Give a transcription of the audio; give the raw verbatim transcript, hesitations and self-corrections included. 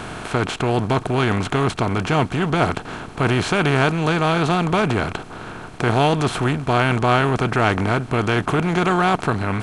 Fetch told Buck Williams' ghost on the jump, you bet, but he said he hadn't laid eyes on Bud yet. They hauled the suite by and by with a dragnet, but they couldn't get a rap from him.